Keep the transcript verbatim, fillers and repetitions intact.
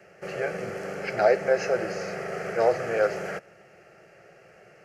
Hier ein Schneidmesser des Rasenmähers.